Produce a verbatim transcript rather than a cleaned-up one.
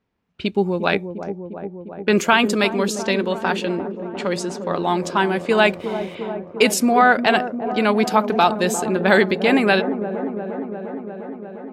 people who have like, like, like been trying to make more sustainable fashion choices for a long time. I feel like it's more, and uh, you know, we talked about this in the very beginning, that it,